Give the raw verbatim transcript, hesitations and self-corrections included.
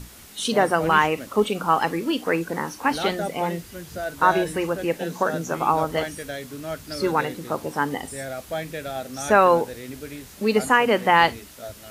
she does a live coaching call every week where you can ask questions, and obviously with the importance of all of this, Sue wanted to focus on this. So we decided that